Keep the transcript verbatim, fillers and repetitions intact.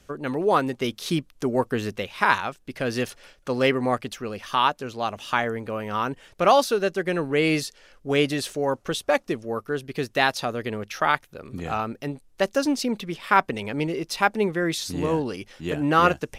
Number one, that they keep the workers that they have, because if the labor market's really hot, there's a lot of hiring going on, but also that they're going to raise wages for prospective workers because that's how they're going to attract them. Yeah. Um, and that doesn't seem to be happening. I mean, it's happening very slowly, yeah. Yeah. but not yeah. at the